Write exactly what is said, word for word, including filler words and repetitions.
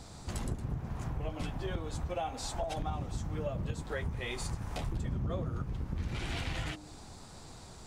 What I'm going to do is put on a small amount of Squeal Out disc brake paste to the rotor.